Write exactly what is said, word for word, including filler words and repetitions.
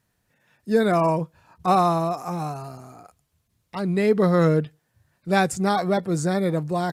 you know, uh, uh, a neighborhood that's not representative of black